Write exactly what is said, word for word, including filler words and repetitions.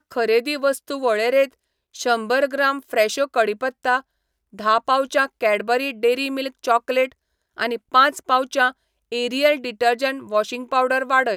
खरेदी वस्तू वळेरेंत शंबर ग्राम फ्रेशो कढीपत्ता, धा पाउचां कैडबरी डेअरी मिल्क चॉकलेट आनी पांच पाउचां एरियल डिटर्जंट वॉशिंग पावडर वाडय.